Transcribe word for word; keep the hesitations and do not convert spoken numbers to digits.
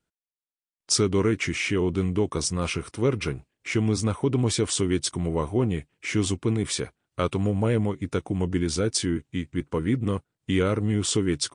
Це, до речі, ще один доказ наших тверджень, що ми знаходимося в совєтському вагоні, що зупинився, а тому маємо і таку мобілізацію, і, відповідно, і армію совєтську.